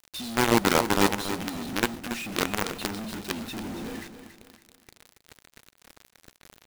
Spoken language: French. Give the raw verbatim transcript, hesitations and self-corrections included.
six euros de la résidence individuelle touchent également la quasi-totalité des ménages.